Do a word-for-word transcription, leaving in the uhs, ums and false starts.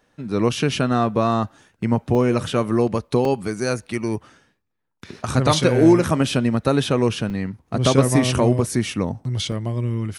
זה לא ששנה הבאה, אם הפועל עכשיו לא בטופ, וזה אז כאילו, חתמת הוא לחמש שנים, אתה לשלוש שנים, אתה בשיא שלך, הוא בשיא שלו. זה מה שאמרנו